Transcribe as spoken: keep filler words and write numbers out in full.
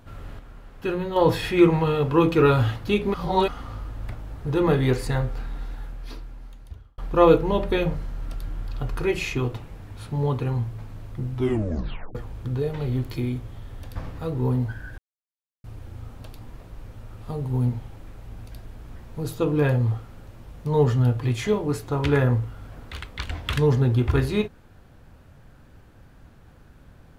Терминал фирмы брокера Tickmill, демо-версия. Правой кнопкой открыть счет. Смотрим. Демо. Демо ю кей. Огонь. Огонь. Выставляем нужное плечо, выставляем нужный депозит.